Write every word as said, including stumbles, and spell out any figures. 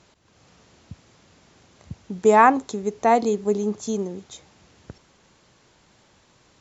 бианки виталий валентинович